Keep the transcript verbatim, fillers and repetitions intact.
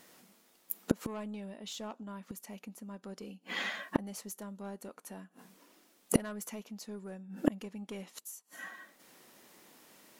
Before I knew it, a sharp knife was taken to my body, and this was done by a doctor. Then I was taken to a room and given gifts.